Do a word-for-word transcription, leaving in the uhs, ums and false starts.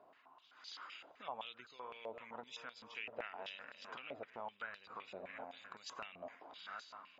No, ma lo dico con grandissima sincerità, eh, noi sappiamo bene le cose come, come stanno.